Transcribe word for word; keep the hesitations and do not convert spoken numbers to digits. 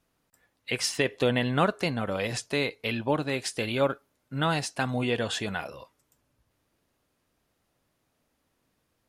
Excepto en el norte-noroeste, el borde exterior no está muy erosionado.